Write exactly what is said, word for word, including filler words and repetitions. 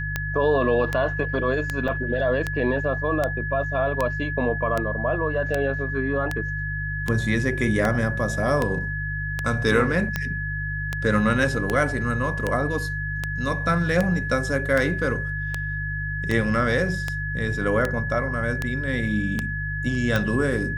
Todo lo botaste, pero es la primera vez que en esa zona te pasa algo así como paranormal o ya te había sucedido antes. Pues fíjese que ya me ha pasado Mm. anteriormente, pero no en ese lugar, sino en otro. Algo s- no tan lejos ni tan cerca de ahí, pero eh, una vez, eh, se lo voy a contar, una vez vine y, y anduve